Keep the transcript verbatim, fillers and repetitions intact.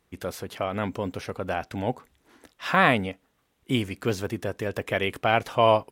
itt az, hogyha nem pontosak a dátumok. Hány évig közvetítettél te kerékpárt, ha